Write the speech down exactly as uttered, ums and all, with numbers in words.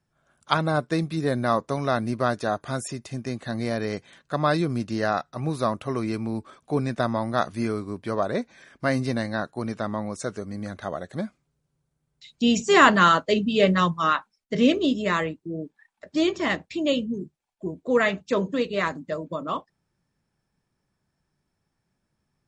အာဏာသိမ်းပြီးတဲ့နောက် သုံးလနီးပါးကြာ ဖမ်းဆီးထိန်းသိမ်းခံခဲ့ရတဲ့ ကမာရွတ်မီဒီယာ အမှုဆောင်ထုတ်လုပ်ရေးမှူး ကိုနေသန်မောင်က ဗွီအိုအေကို ပြောပါတယ်။ မအင်ကြင်းနိုင်က ကိုနေသန်မောင်ကို ဆက်သွယ်မေးမြန်းထားပါတယ်ခင်ဗျာ။ ဒီစစ်အာဏာသိမ်းပြီးတဲ့နောက်မှာသတင်းမီဒီယာတွေကိုအပြင်းထန်ဖိနှိပ်မှုကိုကိုယ်တိုင်ကြုံတွေ့ခဲ့ရသူတဦးပေါ့နော်